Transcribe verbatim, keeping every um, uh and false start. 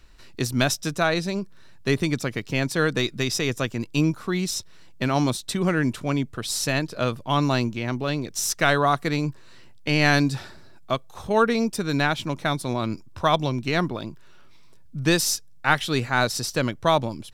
is mestizing. They think it's like a cancer. They they say it's like an increase in almost two hundred twenty percent of online gambling. It's skyrocketing. And according to the National Council on Problem Gambling, this actually has systemic problems.